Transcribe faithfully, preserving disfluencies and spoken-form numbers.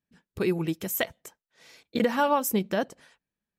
på olika sätt. I det här avsnittet